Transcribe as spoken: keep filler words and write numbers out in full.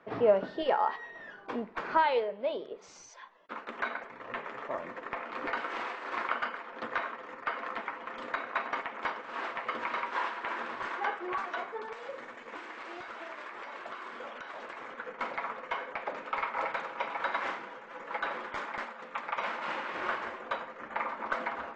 if you're here, and higher than these. Fine.